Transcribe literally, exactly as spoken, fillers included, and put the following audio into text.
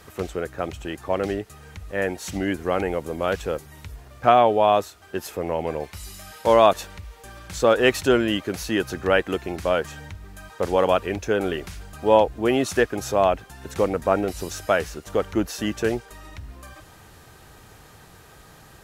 difference when it comes to economy and smooth running of the motor. Power wise, it's phenomenal. Alright, so externally you can see it's a great looking boat, but what about internally? Well, when you step inside, it's got an abundance of space. It's got good seating.